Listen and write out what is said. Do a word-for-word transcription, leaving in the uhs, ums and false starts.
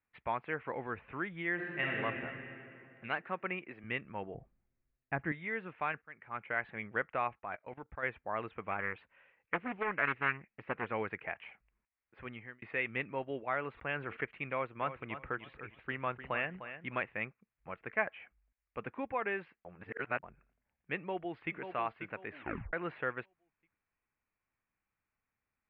sponsor for over three years and love them. And that company is Mint Mobile. After years of fine print contracts getting ripped off by overpriced wireless providers, if we've learned anything, it's that there's always a catch. So when you hear me say Mint Mobile wireless plans are fifteen dollars a month when you purchase a three-month plan, you might think, what's the catch? But the cool part is, oh, here's that one. Mint Mobile's secret sauce is that they switch wireless service